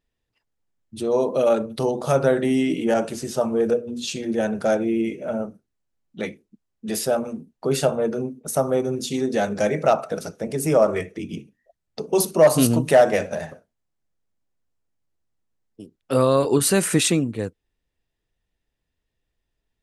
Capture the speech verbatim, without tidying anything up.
जो अ, धोखाधड़ी या किसी संवेदनशील जानकारी, लाइक जिससे हम कोई संवेदन संवेदनशील जानकारी प्राप्त कर सकते हैं किसी और व्यक्ति की, तो उस प्रोसेस को हम्म क्या कहता है? अ, उसे फिशिंग कहते